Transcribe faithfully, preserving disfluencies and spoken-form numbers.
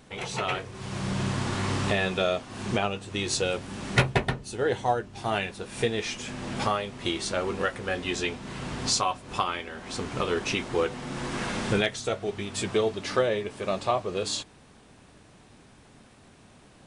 on each side, and uh, mounted to these. Uh, it's a very hard pine. It's a finished pine piece. I wouldn't recommend using soft pine or some other cheap wood. The next step will be to build the tray to fit on top of this.